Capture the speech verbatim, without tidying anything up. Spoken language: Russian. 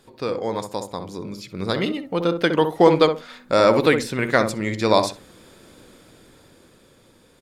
Он остался там ну, типа, на замене, вот этот игрок Honda. В итоге с американцем у них дела